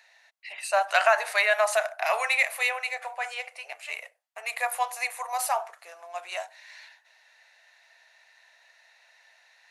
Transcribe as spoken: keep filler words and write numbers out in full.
Exato, a rádio foi a nossa, a única, foi a única companhia que tínhamos, e a única fonte de informação, porque não havia.